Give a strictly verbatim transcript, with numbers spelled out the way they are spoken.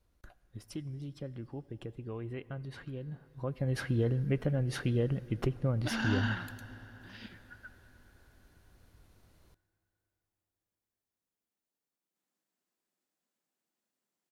Le style musical du groupe est catégorisé industriel, rock industriel, metal industriel et techno industriel.